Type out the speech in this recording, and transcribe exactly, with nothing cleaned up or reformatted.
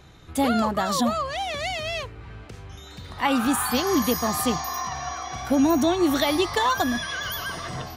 Tellement d'argent. Ivy sait où le dépenser. Commandons une vraie licorne.